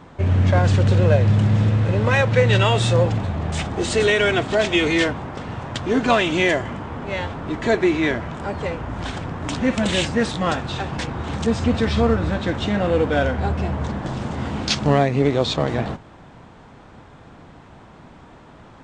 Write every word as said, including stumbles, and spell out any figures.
Transfer to the leg. And in my opinion also, you'll see later in the front view here, you're going here. Yeah. You could be here. Okay. The difference is this much. Okay. Just get your shoulder to touch your chin a little better. Okay. All right, here we go. Sorry, guys.